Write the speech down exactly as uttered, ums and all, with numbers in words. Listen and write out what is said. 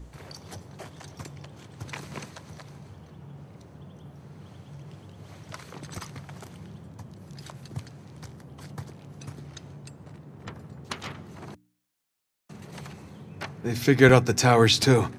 They figured out the towers too.